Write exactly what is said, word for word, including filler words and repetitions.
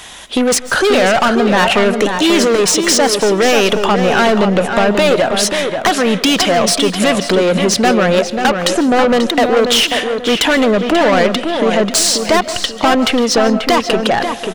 He was clear on the matter of the easily successful raid upon the island of Barbados. Every detail stood vividly in his memory, up to the moment at which, returning aboard, he had stepped onto his own deck again.